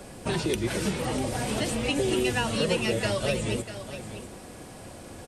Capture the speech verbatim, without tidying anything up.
Just thinking about eating a goat makes me so